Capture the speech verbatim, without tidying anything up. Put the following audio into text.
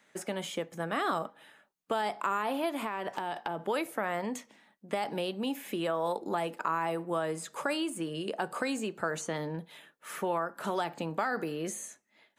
was going to ship them out. But I had had a, a boyfriend that made me feel like I was crazy, a crazy person for collecting Barbies.